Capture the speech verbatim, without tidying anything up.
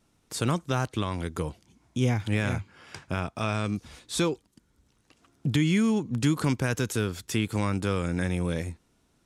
So not that long ago. Yeah. Yeah. yeah. Uh, um, so do you do competitive Taekwondo in any way?